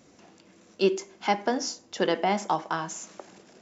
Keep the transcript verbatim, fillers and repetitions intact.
It happens to the best of us.